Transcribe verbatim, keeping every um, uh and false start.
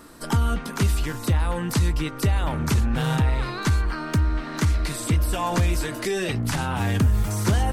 Up if you're down to get down tonight, 'cause it's always a good time.